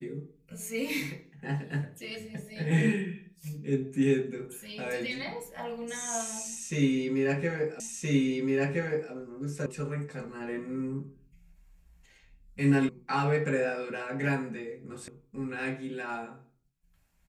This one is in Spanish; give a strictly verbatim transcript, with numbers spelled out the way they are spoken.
¿Digo? Sí. Sí, sí, sí. Entiendo. Sí, a ¿tú ver, tienes alguna? sí, mira que, me- sí, mira que me- a mí me gusta mucho reencarnar en, en algún ave predadora grande, no sé, un águila,